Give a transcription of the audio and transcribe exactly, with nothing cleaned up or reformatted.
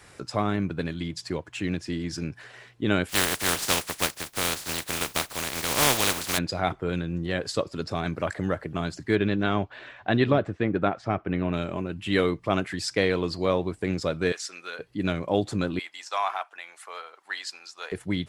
the time, but then it leads to opportunities. And, you know, if you're, if you're a self-reflective person, you can look back on it and go, oh, well, it was meant to happen. And yeah, it sucked at the time, but I can recognize the good in it now. And you'd like to think that that's happening on a, on a geoplanetary scale as well with things like this. And that, you know, ultimately these are happening for reasons that if we